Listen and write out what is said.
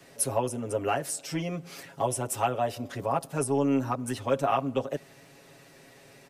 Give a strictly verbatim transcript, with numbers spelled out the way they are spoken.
zu Hause in unserem Livestream. Außer zahlreichen Privatpersonen haben sich heute Abend noch